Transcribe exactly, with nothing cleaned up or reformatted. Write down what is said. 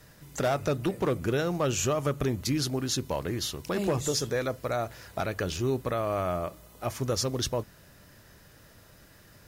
Trata do programa Jovem Aprendiz Municipal, não é isso? Qual a é importância isso. dela para Aracaju, para a Fundação Municipal?